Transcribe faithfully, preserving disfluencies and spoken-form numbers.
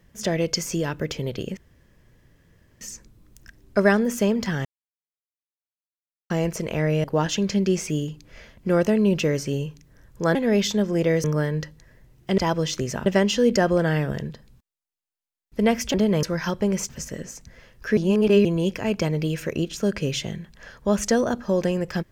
started to see opportunities. Around the same time, clients in areas like Washington, D C, northern New Jersey, London, generation of leaders in England, and established these offices, eventually Dublin, Ireland. The next generation were helping offices, creating a unique identity for each location, while still upholding the company's